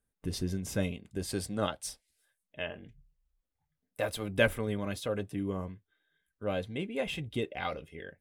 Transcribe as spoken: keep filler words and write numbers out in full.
this is insane. This is nuts. And that's what definitely when I started to um, realize maybe I should get out of here.